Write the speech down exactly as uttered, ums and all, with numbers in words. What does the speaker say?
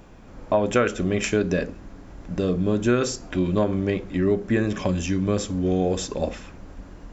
our job is to make sure that the mergers do not make European consumers worse off